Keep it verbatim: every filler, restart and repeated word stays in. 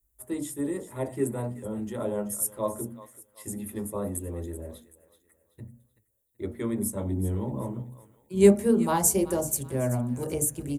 Hafta içleri herkesten önce alarmsız kalkıp çizgi film falan izlemeceler. Yapıyor muydun sen bilmiyorum ama onu. Yapıyordum. Ben şeyi de hatırlıyorum. Bu eski